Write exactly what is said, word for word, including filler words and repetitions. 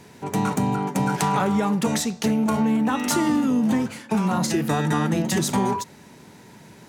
A young toxic came rolling up to me and asked if I'd money to sport.